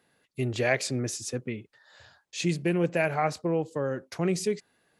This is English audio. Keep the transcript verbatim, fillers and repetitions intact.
in Jackson, Mississippi. She's been with that hospital for twenty-six